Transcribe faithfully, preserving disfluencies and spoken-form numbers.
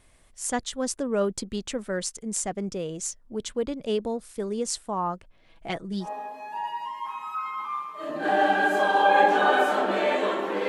Such was the road to be traversed in seven days, which would enable Phileas Fogg, at least